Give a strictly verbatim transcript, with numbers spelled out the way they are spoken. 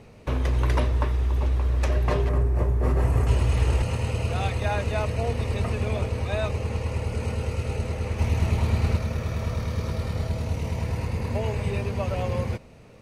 Já, já, bom, vencedor. É. Bom, e ele vai dar